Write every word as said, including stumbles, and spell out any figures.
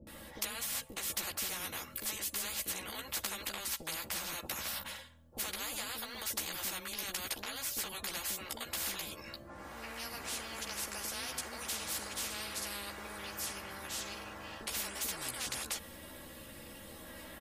Das ist Tatjana. Sie ist sechzehn und kommt aus Bergkarer Bach. Vor drei Jahren musste ihre Familie dort alles zurücklassen und fliehen. Ich vermisse meine Stadt.